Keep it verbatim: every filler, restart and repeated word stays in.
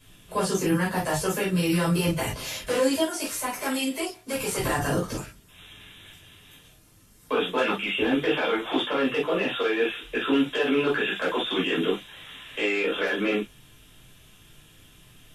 a sufrir una catástrofe medioambiental. Pero díganos exactamente de qué se trata, doctor. Pues bueno, quisiera empezar justamente con eso. Es, es un término que se está construyendo eh, realmente